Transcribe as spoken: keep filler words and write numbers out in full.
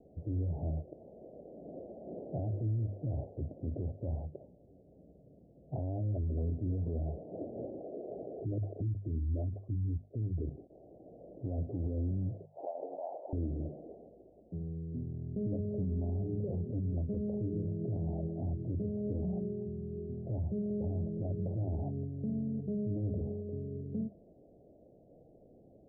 to your heart. All these acids you just thought. I am worthy of rest. Let simply melt from your shoulders like rain falling off leaves. Let your mind open like a clear sky after the storm. Thoughts pass like clouds, noticed.